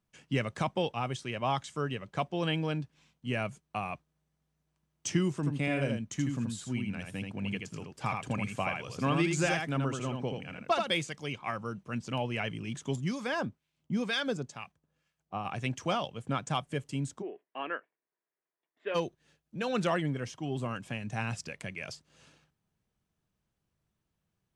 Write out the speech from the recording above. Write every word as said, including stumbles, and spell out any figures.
You have a couple, obviously you have Oxford, you have a couple in England, you have uh, two from, from Canada, Canada and two, two from, from Sweden, I think, when you get to the top twenty-five list. I don't know the exact numbers, so don't quote me on it. But basically Harvard, Princeton, all the Ivy League schools. U of M. U of M is a top, uh, I think, twelve, if not top fifteen school on earth. So no one's arguing that our schools aren't fantastic, I guess.